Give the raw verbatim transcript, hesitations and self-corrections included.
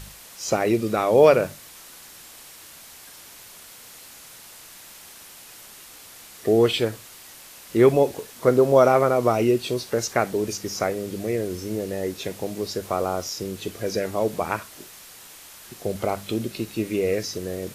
saído da hora, poxa, eu, quando eu morava na Bahia tinha uns pescadores que saíam de manhãzinha, né? Aí tinha como você falar assim, tipo, reservar o barco e comprar tudo que, que viesse, né?